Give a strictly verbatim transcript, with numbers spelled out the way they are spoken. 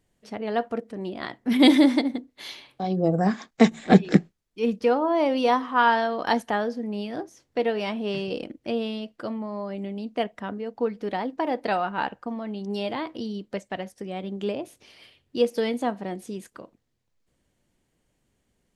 Echaría la oportunidad. Ay, ¿verdad? Sí. Y yo he viajado a Estados Unidos, pero viajé eh, como en un intercambio cultural para trabajar como niñera y pues para estudiar inglés. Y estuve en San Francisco.